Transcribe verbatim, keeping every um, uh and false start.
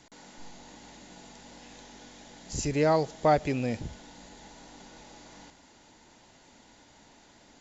сериал папины